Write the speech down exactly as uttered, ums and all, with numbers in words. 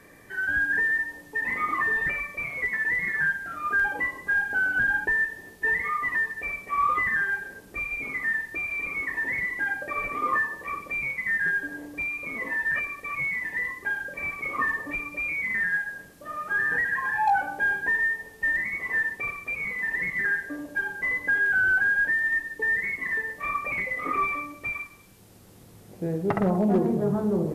네, 그렇게 한도. 한도.